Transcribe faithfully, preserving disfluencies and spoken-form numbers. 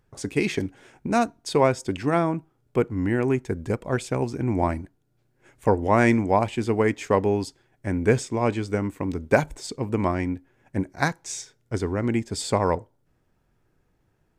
intoxication, not so as to drown, but merely to dip ourselves in wine. For wine washes away troubles and dislodges them from the depths of the mind and acts as a remedy to sorrow.